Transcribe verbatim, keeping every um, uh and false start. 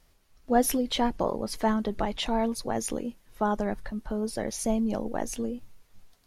Wesley Chapel was founded by Charles Wesley, father of composer Samuel Wesley.